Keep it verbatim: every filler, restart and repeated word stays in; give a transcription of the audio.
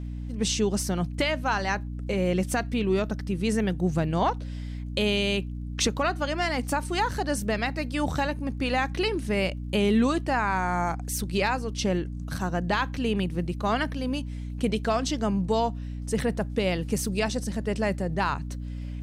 בשיעור אסונות טבע, ליד, אה, לצד פעילויות אקטיביזם מגוונות. אה, כשכל הדברים האלה צפו יחד, אז באמת הגיעו חלק מפעילי האקלים, והעלו את הסוגיה הזאת של חרדה אקלימית ודיכאון אקלימי, כדיכאון שגם בו צריך לטפל, כסוגיה שצריך לתת לה את הדעת.